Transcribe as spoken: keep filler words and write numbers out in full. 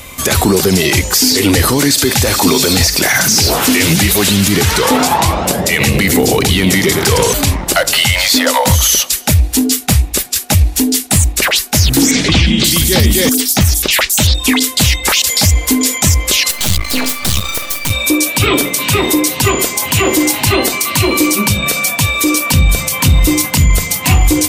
Espectáculo de Mix, el mejor espectáculo de mezclas, en vivo y en directo, en vivo y en directo. Aquí iniciamos.